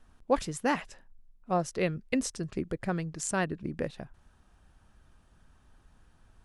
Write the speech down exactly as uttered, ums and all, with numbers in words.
"What is that?" asked Em, instantly becoming decidedly better.